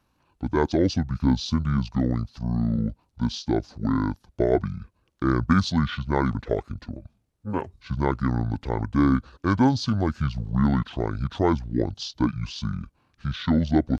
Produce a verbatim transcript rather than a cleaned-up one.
But that's also because Cindy is going through this stuff with Bobby, and basically she's not even talking to him. No. She's not giving him the time of day, and it doesn't seem like he's really trying. He tries once that you see. He shows up with